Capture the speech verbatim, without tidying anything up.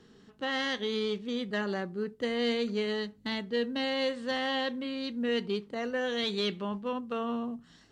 Paris vit dans la bouteille, un de mes amis me dit à l'oreiller bon bon bon.